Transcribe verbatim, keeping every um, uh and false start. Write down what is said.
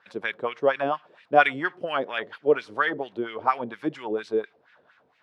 head coach right now. Now, to your point, like, what does Vrabel do? How individual is it?